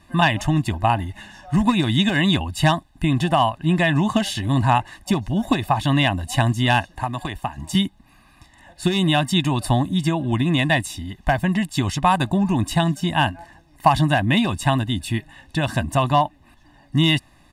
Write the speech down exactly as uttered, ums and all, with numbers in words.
脉冲酒吧里，如果有一个人有枪，并知道应该如何使用它，就不会发生那样的枪击案，他们会反击。所以你要记住，从一九五零年代起，百分之九十八的公众枪击案发生在没有枪的地区，这很糟糕。你